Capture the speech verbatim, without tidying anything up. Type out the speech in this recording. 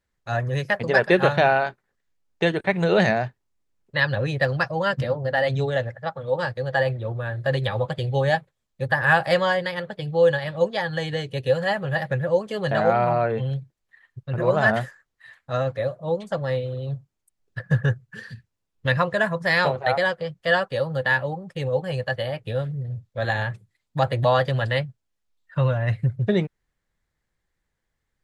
Ờ, nhiều khi khách Hình cũng như là bắt tiếp cho ờ, kha- tiếp cho khách nữa hả? nam nữ gì ta cũng bắt uống á, kiểu người ta đang vui là người ta bắt mình uống á, kiểu người ta đang dụ mà người ta đi nhậu mà có chuyện vui á, người ta à, em ơi nay anh có chuyện vui nè em uống cho anh ly đi, kiểu kiểu thế, mình phải mình phải uống chứ mình Trời đâu uống không. Ừ, ơi, mình mình phải uống uống hết. hả? Ờ, kiểu uống xong rồi mà không, cái đó không sao, Xong tại cái sao? đó cái, cái đó kiểu người ta uống, khi mà uống thì người ta sẽ kiểu gọi là bo tiền bo cho mình ấy, không rồi. Thế thì